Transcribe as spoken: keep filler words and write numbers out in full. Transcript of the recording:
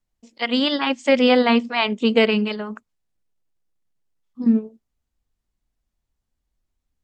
Real life से real life में entry करेंगे लोग। हम्म।